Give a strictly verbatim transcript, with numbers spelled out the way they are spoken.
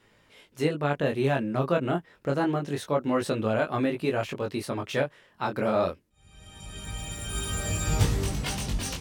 जेलबाट रिहा नगर्न प्रधानमन्त्री स्कट मोरिसनद्वारा अमेरिकी राष्ट्रपति समक्ष आग्रह।